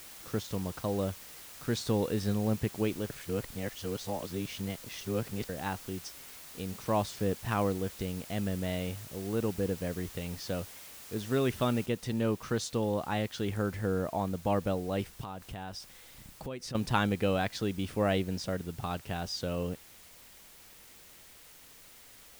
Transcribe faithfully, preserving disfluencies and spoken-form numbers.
Crystal McCullough. Crystal is an Olympic weightlifter, so association for athletes in CrossFit, powerlifting, M M A, a little bit of everything. So it was really fun to get to know Crystal. I actually heard her on the Barbell Life podcast quite some time ago, actually, before I even started the podcast. So